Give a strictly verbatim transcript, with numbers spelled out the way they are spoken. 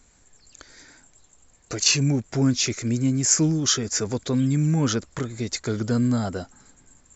почему пончик меня не слушается вот он не может прыгать когда надо